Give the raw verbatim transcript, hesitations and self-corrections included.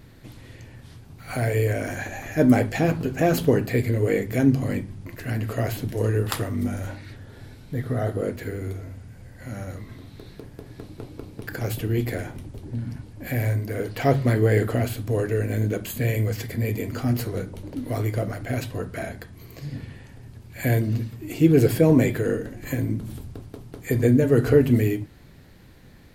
I uh, had my pa- passport taken away at gunpoint trying to cross the border from uh, Nicaragua to um, Costa Rica, mm. and uh, talked my way across the border and ended up staying with the Canadian consulate while he got my passport back. Mm. And he was a filmmaker, and it had never occurred to me